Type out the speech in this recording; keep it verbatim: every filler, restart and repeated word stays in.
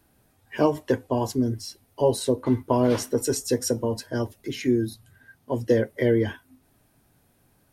Health departments also compile statistics about health issues of their area.